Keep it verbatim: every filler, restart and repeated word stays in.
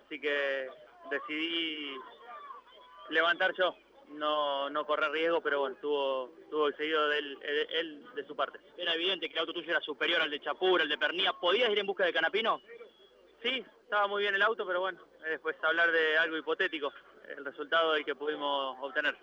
Así que decidí levantar yo, no, no correr riesgo, pero bueno, tuvo, tuvo el seguido de él, él de su parte. Era evidente que el auto tuyo era superior al de Chapur, al de Pernía. ¿Podías ir en busca de Canapino? Sí, estaba muy bien el auto, pero bueno, después hablar de algo hipotético, el resultado del que pudimos obtener.